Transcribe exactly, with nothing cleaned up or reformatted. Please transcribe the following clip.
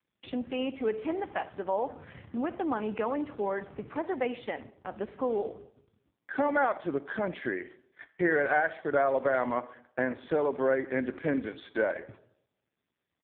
fee to attend the festival, and with the money going towards the preservation of the school. Come out to the country here at Ashford, Alabama, and celebrate Independence Day.